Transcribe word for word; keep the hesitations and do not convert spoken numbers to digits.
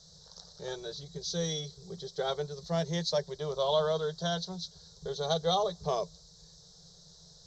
And as you can see, we just drive into the front hitch like we do with all our other attachments. There's a hydraulic pump.